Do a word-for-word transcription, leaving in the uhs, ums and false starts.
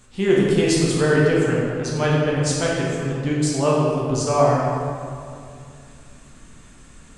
Here the case was very different, as might have been expected from the Duke's love of the bizarre.